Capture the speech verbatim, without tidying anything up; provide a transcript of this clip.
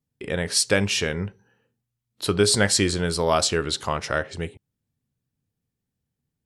an extension. So this next season is the last year of his contract. He's making